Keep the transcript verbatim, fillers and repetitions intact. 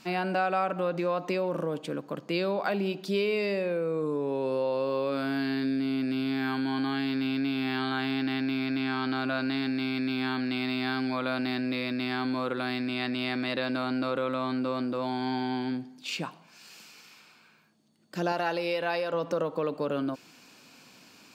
E andare di oteo rocio lo corteo alichie Calaralera e rotoro colo corono.